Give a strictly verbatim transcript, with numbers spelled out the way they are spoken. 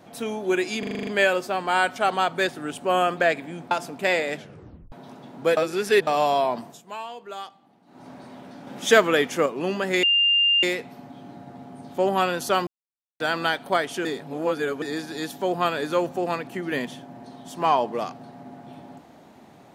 to with an email or something, I'll try my best to respond back if you got some cash. But as I said, um, small block Chevrolet truck, Luma head, four hundred and something. I'm not quite sure. What was it? It's, it's four hundred. It's over four hundred cubic inch. Small block.